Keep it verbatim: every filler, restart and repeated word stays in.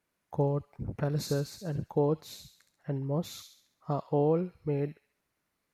Court palaces and courts and mosques are all made